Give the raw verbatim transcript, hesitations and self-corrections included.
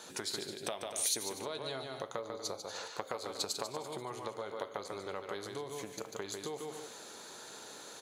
То есть там всего два дня показывается, показывать остановки можно добавить, показывать номера поездов, фильтр поездов.